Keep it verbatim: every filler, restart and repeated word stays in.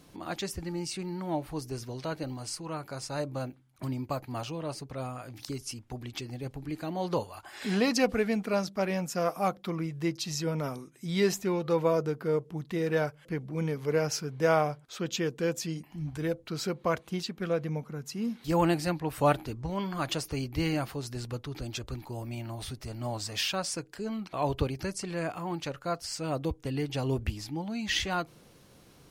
aceste dimensiuni nu au fost dezvoltate în măsura ca să aibă un impact major asupra vieții publice din Republica Moldova. Legea privind transparența actului decizional este o dovadă că puterea pe bune vrea să dea societății dreptul să participe la democrație? E un exemplu foarte bun. Această idee a fost dezbătută începând cu o mie nouă sute nouăzeci și șase, când autoritățile au încercat să adopte legea lobismului și a